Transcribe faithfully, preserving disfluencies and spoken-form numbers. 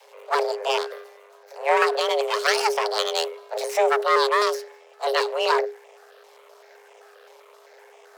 what you did. Your identity, the highest identity, which is silver planet us, is that we are